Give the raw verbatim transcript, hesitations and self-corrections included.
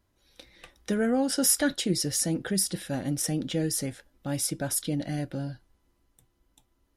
There are also statues of Saint Christopher and Saint Joseph by Sebastian Erbler.